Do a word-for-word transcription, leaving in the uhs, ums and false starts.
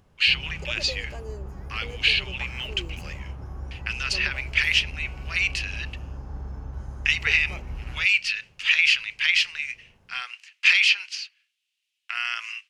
surely bless you. I will surely multiply you. And thus, having patiently waited, Abraham waited patiently, patiently, um, patience, um,